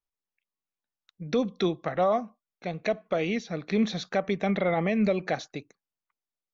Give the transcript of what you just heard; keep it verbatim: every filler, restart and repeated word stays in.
Dubto, però, que en cap país el crim s'escapi tan rarament del càstig.